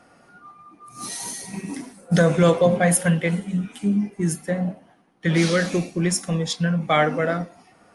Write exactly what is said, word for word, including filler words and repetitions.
The block of ice contained in Q is then delivered to Police Commissioner Barbara